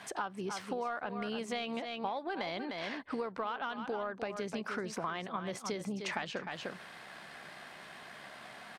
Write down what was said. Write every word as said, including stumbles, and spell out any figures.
of these four amazing, amazing all women, women who were brought, who were brought on board, on board by Disney, by Disney Cruise Line on this Disney, Disney Treasure. Treasure.